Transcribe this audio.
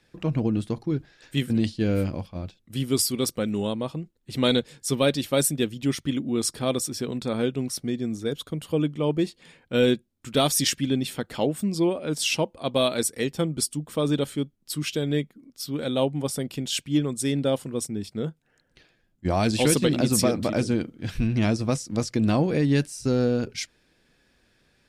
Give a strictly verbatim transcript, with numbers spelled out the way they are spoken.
Doch, eine Runde ist doch cool. Wie finde ich äh, auch hart. Wie wirst du das bei Noah machen? Ich meine, soweit ich weiß, sind ja Videospiele U S K, das ist ja Unterhaltungsmedien Selbstkontrolle, glaube ich. Äh, du darfst die Spiele nicht verkaufen, so als Shop, aber als Eltern bist du quasi dafür zuständig, zu erlauben, was dein Kind spielen und sehen darf und was nicht, ne? Ja, also ich würde also, also, ja, also was, was genau er jetzt äh,